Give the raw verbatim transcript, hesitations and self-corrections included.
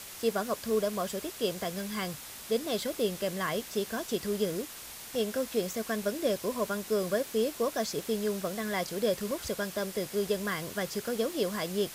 Chị Võ Ngọc Thu đã mở sổ tiết kiệm tại ngân hàng. Đến nay số tiền kèm lãi chỉ có chị Thu giữ. Hiện câu chuyện xoay quanh vấn đề của Hồ Văn Cường với phía cố ca sĩ Phi Nhung vẫn đang là chủ đề thu hút sự quan tâm từ cư dân mạng và chưa có dấu hiệu hạ nhiệt.